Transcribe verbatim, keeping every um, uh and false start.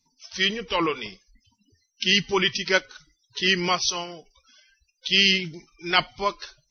fii ñu toll nii kii politique ak kii maçon kii napp ak